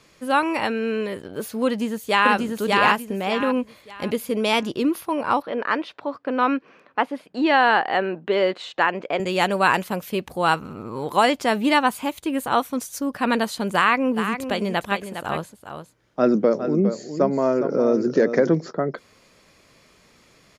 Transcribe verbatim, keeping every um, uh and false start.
Saison. Ähm, es wurde dieses Jahr, dieses so die Jahr, ersten Meldungen, ein bisschen mehr die Impfung auch in Anspruch genommen. Was ist Ihr ähm, Bildstand Ende Januar, Anfang Februar? Rollt da wieder was Heftiges auf uns zu? Kann man das schon sagen? Wie sieht es bei Ihnen in der Praxis, in der Praxis aus? aus? Also bei also uns, bei uns sag mal, äh, sind die Erkältungskrankheiten